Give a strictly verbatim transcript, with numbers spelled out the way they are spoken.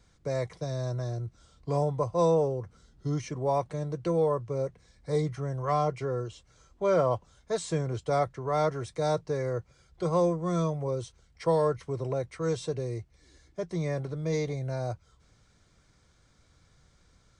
back then, and lo and behold, who should walk in the door but Adrian Rogers. Well, as soon as Doctor Rogers got there, the whole room was charged with electricity. At the end of the meeting, uh,